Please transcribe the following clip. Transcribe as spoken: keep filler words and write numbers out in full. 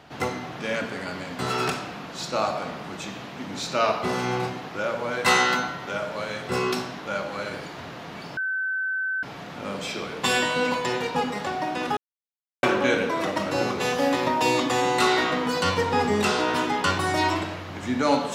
damping, I mean stopping, which you, you can stop that way, that way, that way. And I'll show you. I did it, but I'm going to do it. If you don't